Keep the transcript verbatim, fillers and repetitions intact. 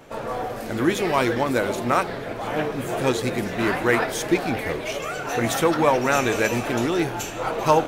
And the reason why he won that is not because he can be a great speaking coach, but he's so well-rounded that he can really help